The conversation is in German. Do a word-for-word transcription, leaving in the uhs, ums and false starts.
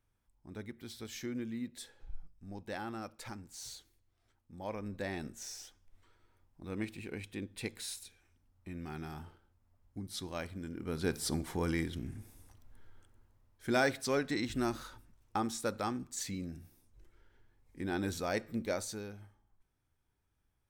Und da gibt es das schöne Lied Moderner Tanz, Modern Dance. Und da möchte ich euch den Text in meiner unzureichenden Übersetzung vorlesen. Vielleicht sollte ich nach Amsterdam ziehen, in eine Seitengasse,